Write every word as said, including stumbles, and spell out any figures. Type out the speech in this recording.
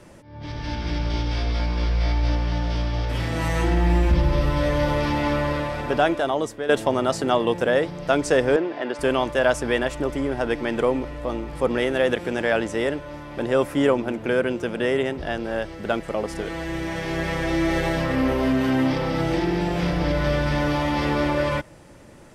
Bedankt aan alle spelers van de Nationale Loterij. Dankzij hun en de steun van het R A C B National Team heb ik mijn droom van Formule één rijder kunnen realiseren. Ik ben heel fier om hun kleuren te verdedigen en uh, bedankt voor alle steun.